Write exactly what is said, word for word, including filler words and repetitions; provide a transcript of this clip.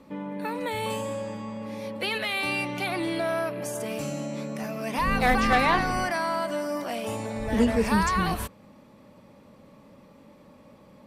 Eritrea, leave with me tonight.